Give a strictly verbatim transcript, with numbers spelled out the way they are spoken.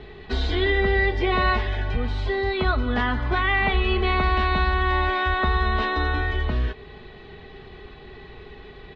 世界不是用来毁灭。